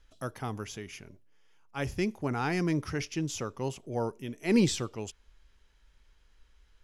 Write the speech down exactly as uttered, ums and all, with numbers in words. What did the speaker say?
our conversation. I think when I am in Christian circles or in any circles,